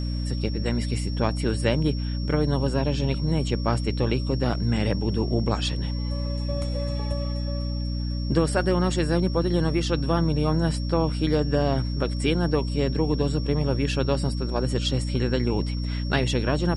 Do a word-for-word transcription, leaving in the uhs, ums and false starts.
Zbog epidemijske situacije u zemlji, broj novozaraženih neće pasti toliko da mere budu ublažene. Do sada je u našoj zemlji podijeljeno više od dva miliona sto hiljada vakcina, dok je drugu dozu primilo više od osamsto dvadeset šest hiljada ljudi. Najviše građana